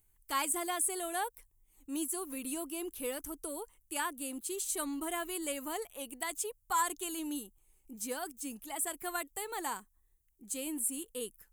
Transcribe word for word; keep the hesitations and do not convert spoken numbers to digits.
काय झालं असेल ओळख? मी जो व्हिडिओ गेम खेळत होतो त्या गेमची शंभरावी लेव्हल एकदाची पार केली मी. जग जिंकल्यासारखं वाटतंय मला. जेन झी एक